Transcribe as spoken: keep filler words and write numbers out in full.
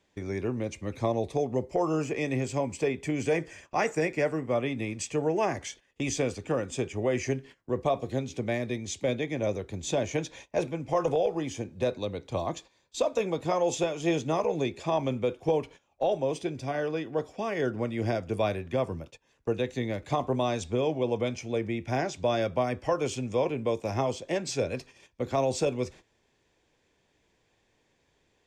Leader Mitch McConnell told reporters in his home state Tuesday, "I think everybody needs to relax." He says the current situation, Republicans demanding spending and other concessions, has been part of all recent debt limit talks, something McConnell says is not only common but, quote, almost entirely required when you have divided government. Predicting a compromise bill will eventually be passed by a bipartisan vote in both the House and Senate. McConnell said with